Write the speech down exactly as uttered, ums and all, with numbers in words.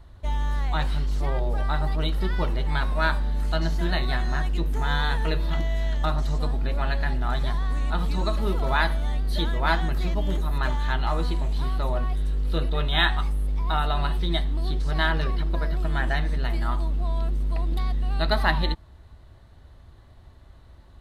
ออยคอนโทรลออยคอนโทรลนี่ซื้อขวดเล็กมาเพราะว่าตอนนั้นซื้อหลายอย่างมากจุกมากก็เลยออยคอนโทรลกระปุกเล็กมาแล้วกันเนาะเนี่ยออยคอนโทรลก็คือแบบว่าฉีดแบบว่าเหมือนที่ควบคุมความมันคันเอาไว้ฉีดตรงทีโซนส่วนตัวเนี้ยลองลาสติ้งเนี่ยฉีดทั่วหน้าเลยทับกันไปทับกันมาได้ไม่เป็นไรเนาะแล้วก็สาเหตุ